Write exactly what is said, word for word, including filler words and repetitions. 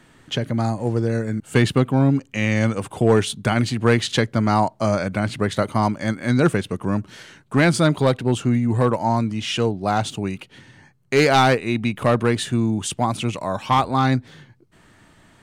Check them out over there in Facebook room. And, of course, Dynasty Breaks. Check them out uh, at dynasty breaks dot com and, and their Facebook room. Grand Slam Collectibles, who you heard on the show last week. A I A B Card Breaks, who sponsors our hotline.